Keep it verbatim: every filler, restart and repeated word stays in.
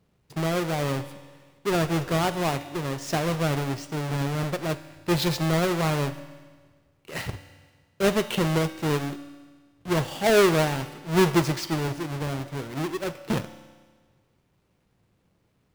no way of, you know, like we've got like, you know, celebrating this thing going on, but like there's just no way of ever connecting your whole life with this experience that you're going through. You, like, yeah.